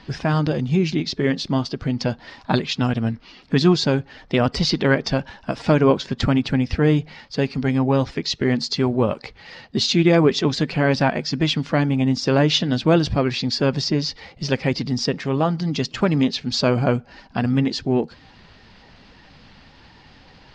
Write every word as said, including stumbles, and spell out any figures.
with founder and hugely experienced master printer Alex Schneiderman, who is also the artistic director at Photo Oxford twenty twenty-three, so he can bring a wealth of experience to your work. The studio, which also carries out exhibition framing and installation as well as publishing services, is located in central London, just twenty minutes from Soho and a minute's walk